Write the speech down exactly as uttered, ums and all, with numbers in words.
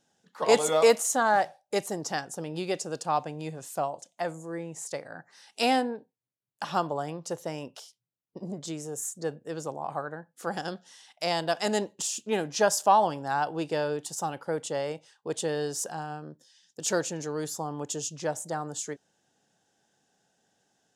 It's it it's uh it's intense. I mean, you get to the top and you have felt every stair, and humbling to think Jesus did. It was a lot harder for him, and uh, and then you know just following that we go to Santa Croce, which is um, the church in Jerusalem, which is just down the street.